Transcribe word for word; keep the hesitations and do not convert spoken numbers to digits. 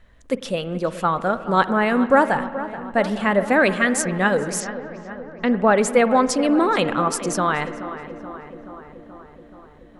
The king, your father, like my own brother, but he had a very handsome nose. And what is there wanting in mine? Asked Desire.